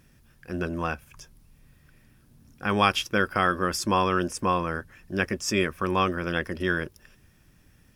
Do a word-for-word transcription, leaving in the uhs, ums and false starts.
and then left. I watched their car grow smaller and smaller, and I could see it for longer than I could hear it.